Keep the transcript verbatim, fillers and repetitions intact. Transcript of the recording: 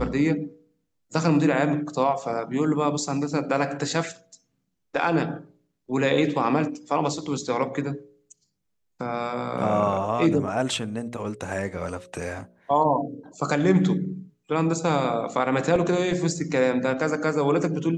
فرديه. دخل مدير اعلام القطاع فبيقول له بقى: بص يا هندسه، ده انا اكتشفت، ده انا ولقيت وعملت. فانا بصيت له باستغراب كده. ف اه، ايه ده ما ده؟ قالش ان انت قلت حاجة ولا بتاع؟ اه. فكلمته، قلت له: هندسه. فرميتها له كده ايه في وسط الكلام ده كذا كذا، ولادك بتقول